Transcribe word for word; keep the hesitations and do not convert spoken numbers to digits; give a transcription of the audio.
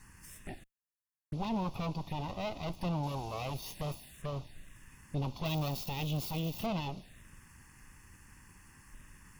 A lot more complicated. I, I've done more live stuff, uh, you know, playing on stage, and so you kind of